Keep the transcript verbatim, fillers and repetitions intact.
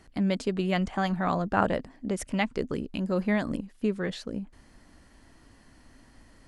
and Mitya began telling her all about it, disconnectedly, incoherently, feverishly.